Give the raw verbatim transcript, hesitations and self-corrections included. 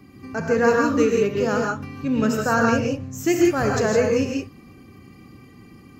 ਅਤੇ ਰਾਹੁਲ ਦੇਵ ਨੇ ਕਿਹਾ ਕਿ ਮਸਤਾਨੇ ਸਿੱਖ ਭਾਈਚਾਰੇ ਦੀ